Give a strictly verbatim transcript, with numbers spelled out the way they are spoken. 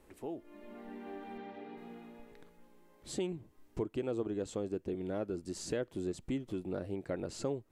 Vou? Sim, porque nas obrigações determinadas de certos espíritos na reencarnação,